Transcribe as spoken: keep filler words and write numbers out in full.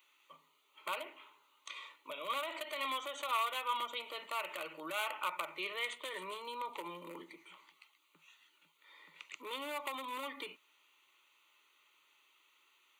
¿Vale? Bueno, una vez que tenemos eso, ahora vamos a intentar calcular a partir de esto el mínimo común múltiplo. Mínimo común múltiplo